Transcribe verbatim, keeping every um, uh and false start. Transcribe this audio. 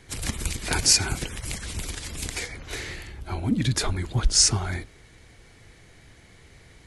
That sound. Okay. Now I want you to tell me what side